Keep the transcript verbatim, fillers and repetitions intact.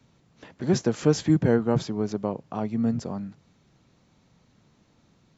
because the first few paragraphs it was about arguments on